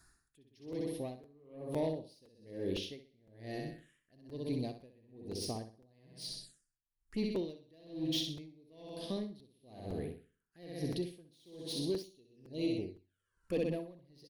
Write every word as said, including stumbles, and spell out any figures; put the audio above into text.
To join Flatter Revolve, said Mary, shaking her head and looking up at him with a side glance. People have deluged me with all kinds of flattery. I have the different sorts listed and labeled, but no one has